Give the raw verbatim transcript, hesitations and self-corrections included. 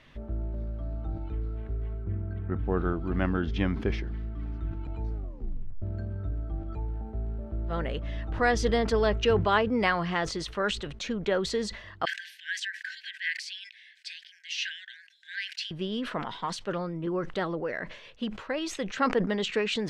Reporter remembers Jim Fisher. President-elect Joe Biden now has his first of two doses of the Pfizer COVID vaccine, taking the shot on live T V from a hospital in Newark, Delaware. He praised the Trump administration's